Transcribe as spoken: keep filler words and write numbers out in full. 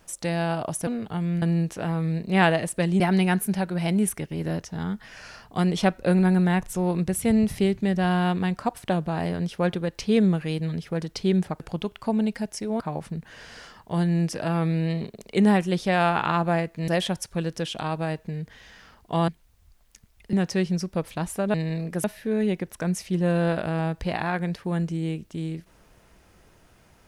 der, aus der und ähm, ja, da ist Berlin. Wir haben den ganzen Tag über Handys geredet, ja. Und ich habe irgendwann gemerkt, so ein bisschen fehlt mir da mein Kopf dabei und ich wollte über Themen reden und ich wollte Themen für Produktkommunikation kaufen und ähm, inhaltlicher arbeiten, gesellschaftspolitisch arbeiten und natürlich ein super Pflaster dafür. Hier gibt es ganz viele äh, P R-Agenturen, die, die